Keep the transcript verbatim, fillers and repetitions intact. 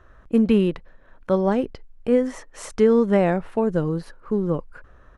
Indeed, the light is still there for those who look.